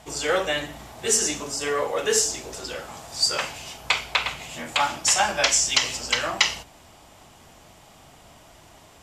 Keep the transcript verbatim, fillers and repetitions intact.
to zero, then this is equal to zero, or this is equal to zero. So here, find sine of x is equal to zero.